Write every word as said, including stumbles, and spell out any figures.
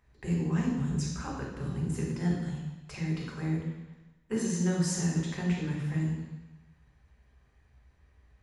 Big white ones are public buildings, evidently, Terry declared. This is no savage country, my friend.